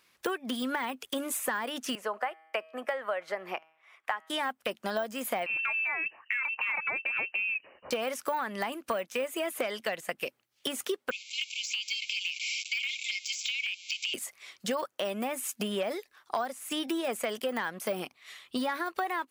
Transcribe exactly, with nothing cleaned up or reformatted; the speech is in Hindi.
तो डीमैट इन सारी चीजों का एक टेक्निकल वर्जन है ताकि आप टेक्नोलॉजी से शेयर्स को ऑनलाइन परचेज या सेल कर सके। इसकी प्रोसीजर के लिए रजिस्टर्ड एंटिटीज जो एन एस डी एल और सी डी एस एल के नाम से हैं। यहाँ पर आप